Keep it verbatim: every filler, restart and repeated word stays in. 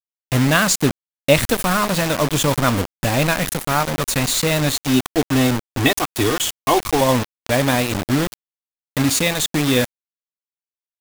En naast de echte verhalen zijn er ook de zogenaamde bijna echte verhalen. En dat zijn scènes die ik opneem met acteurs, ook gewoon bij mij in de buurt. En die scènes kun je